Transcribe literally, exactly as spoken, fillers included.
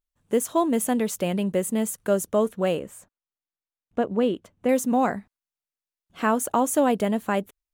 This whole misunderstanding business goes both ways. But wait, there's more. House also identified